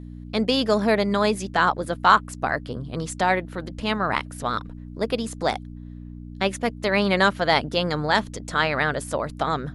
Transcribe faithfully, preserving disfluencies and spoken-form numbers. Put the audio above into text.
And Beagle heard a noise he thought was a fox barking, and he started for the tamarack swamp, lickety-split. I expect there ain't enough of that gingham left to tie around a sore thumb.